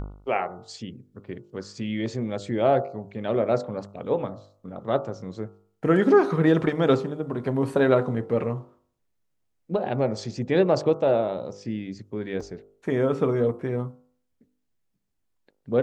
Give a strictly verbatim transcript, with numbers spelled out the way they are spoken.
Claro, sí, porque pues si vives en una ciudad, ¿con quién hablarás? Con las palomas, con las ratas, no sé. Pero yo creo que escogería el primero, simplemente porque me gustaría hablar con mi perro. Bueno, bueno, si, si tienes mascota, sí, sí podría ser. Sí, debe ser divertido. Bueno,